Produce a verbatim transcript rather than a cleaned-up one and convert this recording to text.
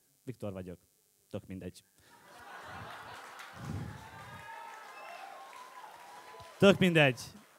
Viktor vagyok. Tök mindegy. Tök mindegy.